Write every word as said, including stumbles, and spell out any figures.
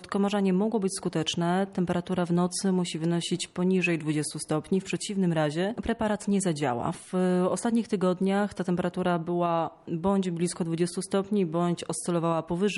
Komorza nie mogło być skuteczne. Temperatura w nocy musi wynosić poniżej dwudziestu stopni. W przeciwnym razie preparat nie zadziała. W ostatnich tygodniach ta temperatura była bądź blisko dwudziestu stopni, bądź oscylowała powyżej.